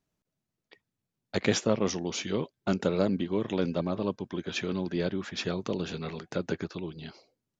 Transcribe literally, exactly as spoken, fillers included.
Aquesta resolució entrarà en vigor l'endemà de la publicació en el Diari Oficial de la Generalitat de Catalunya.